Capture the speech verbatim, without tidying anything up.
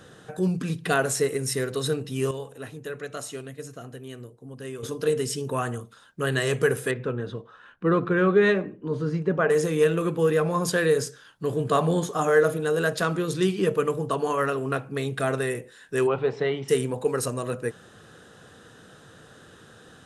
complicarse en cierto sentido las interpretaciones que se están teniendo. Como te digo, son treinta y cinco años, no hay nadie perfecto en eso. Pero creo que, no sé si te parece bien, lo que podríamos hacer es, nos juntamos a ver la final de la Champions League y después nos juntamos a ver alguna main card de, de U F C y seguimos conversando al respecto.